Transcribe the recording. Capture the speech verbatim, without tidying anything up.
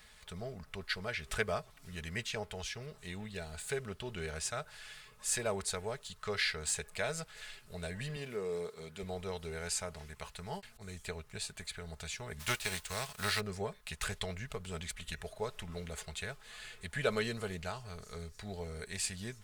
où le taux de chômage est très bas, où il y a des métiers en tension et où il y a un faible taux de R S A. C'est la Haute-Savoie qui coche cette case. On a huit mille euh, demandeurs de R S A dans le département. On a été retenu à cette expérimentation avec deux territoires. Le Genevois, qui est très tendu, pas besoin d'expliquer pourquoi, tout le long de la frontière. Et puis la moyenne vallée de l'Arve, euh, pour euh, essayer